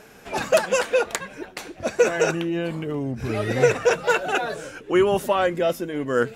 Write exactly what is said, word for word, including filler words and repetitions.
I need an Uber. We will find Gus an Uber.